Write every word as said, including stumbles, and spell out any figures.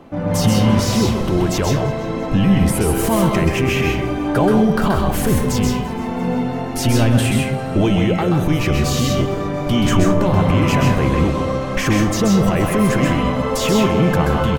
锦绣多娇，绿色发展之势高亢奋进。金安区位于安徽省西部，地处大别山北麓，属江淮分水岭丘陵港地